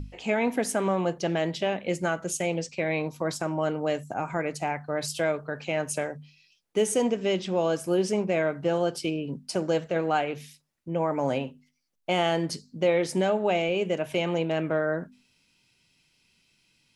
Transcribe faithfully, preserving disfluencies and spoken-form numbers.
Caring for someone with dementia is not the same as caring for someone with a heart attack or a stroke or cancer. This individual is losing their ability to live their life normally. And there's no way that a family member